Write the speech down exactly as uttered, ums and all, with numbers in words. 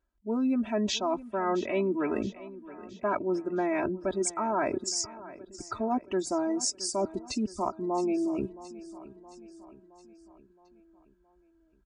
William Henshaw frowned angrily. That was the man, but his eyes. The collector's eyes sought the teapot longingly.